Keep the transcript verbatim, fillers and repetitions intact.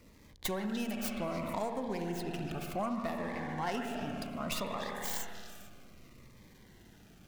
Join me in exploring all the ways we can perform better in life and martial arts.